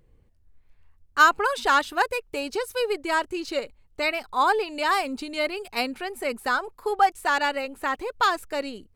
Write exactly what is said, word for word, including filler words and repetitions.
આપણો શાશ્વત એક તેજસ્વી વિદ્યાર્થી છે! તેણે all India engineering entrance exam ખૂબ જ સારા રેન્ક સાથે પાસ કરી.